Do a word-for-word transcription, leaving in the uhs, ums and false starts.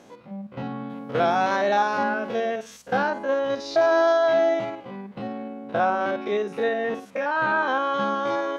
Bright out the stars that shine, dark is the sky.